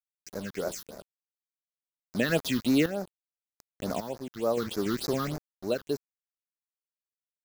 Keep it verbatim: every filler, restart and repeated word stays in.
and address them. Men of Judea and all who dwell in Jerusalem, let this